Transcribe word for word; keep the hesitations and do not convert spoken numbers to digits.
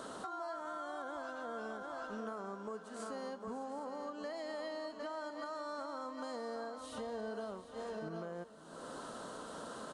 ना मुझसे भूलेगा ना मैं अशरफ मैं